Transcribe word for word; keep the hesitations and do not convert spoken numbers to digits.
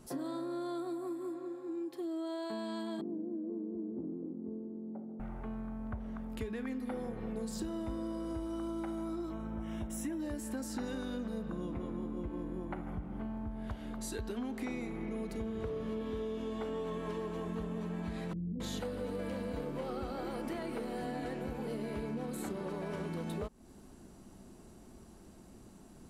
Que deviendront nos jours s'il reste un seul mot? C'est un mot qui nous trouve. Je vois derrière nous les morceaux de toi.